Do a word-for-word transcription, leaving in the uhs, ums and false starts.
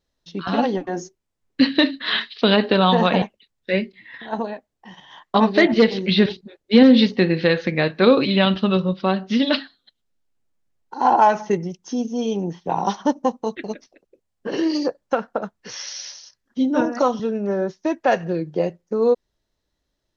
Je suis Ah, curieuse. je pourrais te l'envoyer. Après. Ah ouais, En fait, avec j'ai- je plaisir. viens juste de faire ce gâteau. Il est en train de refroidir là. Ah, c'est du teasing, ça. Sinon, Ouais. quand je ne fais pas de gâteau,